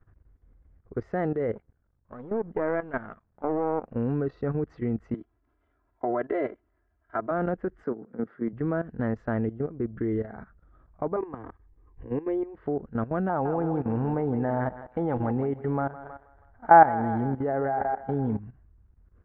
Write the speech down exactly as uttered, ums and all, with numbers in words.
Osiane dɛ ɔnyɛ obiara na ɔwɔ nwomasua ho tiri nti, ɔwɔ dɛ aban no tetew mfiridwuma na nsaano bebree a ɔbɛma nwomanyimfo na hɔn a wɔnyim nwoma nyinaa anya hɔn edwuma a nnyim biara nnyim.